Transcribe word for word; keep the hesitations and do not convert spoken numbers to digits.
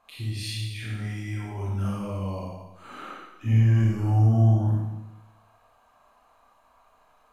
qui est situé au nord du monde.